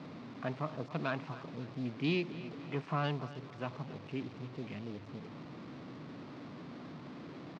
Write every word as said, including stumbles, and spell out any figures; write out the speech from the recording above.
Einfach es hat mir einfach, äh, die Idee g gefallen, dass ich gesagt habe: „Okay, ich möchte gerne jetzt 'n“